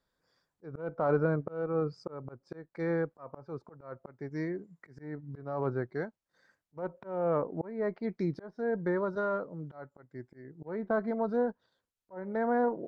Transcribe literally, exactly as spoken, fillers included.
इधर तारे जमीन पर उस बच्चे के पापा से उसको डांट पड़ती थी किसी बिना वजह के। बट वही है कि टीचर से बेवजह डांट पड़ती थी, वही था कि मुझे पढ़ने में